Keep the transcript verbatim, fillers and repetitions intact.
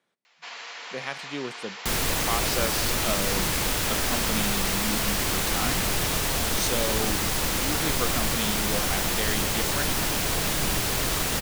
They have to do with the process of a company moving through time. So usually for a company, you will have very different